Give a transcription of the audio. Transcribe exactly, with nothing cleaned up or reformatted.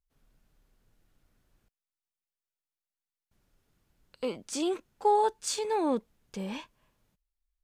え、人工知能って？